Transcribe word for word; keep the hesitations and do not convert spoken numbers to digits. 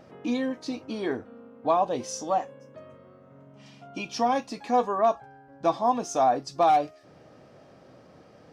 ear to ear while they slept. He tried to cover up the homicides by